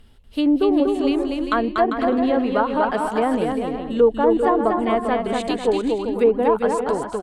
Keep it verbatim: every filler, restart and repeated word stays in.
हिंदू मुस्लिम आंतरधर्मीय विवाह असल्याने लोकांचा बघण्याचा दृष्टिकोन वेगळा असतो.